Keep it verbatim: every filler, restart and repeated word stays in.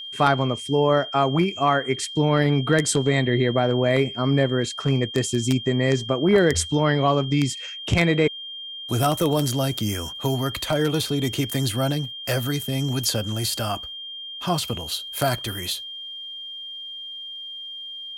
Five on the floor. Uh, we are exploring Greg Sylvander here, by the way. I'm never as clean at this as Ethan is, but we are exploring all of these candidates. Without the ones like you who work tirelessly to keep things running, everything would suddenly stop. Hospitals, factories.